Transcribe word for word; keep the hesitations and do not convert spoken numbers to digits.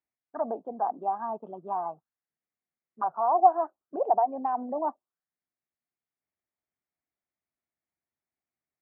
Nó đã bị trên đoạn dài thì là dài. Mà khó quá ha, biết là bao nhiêu năm đúng không?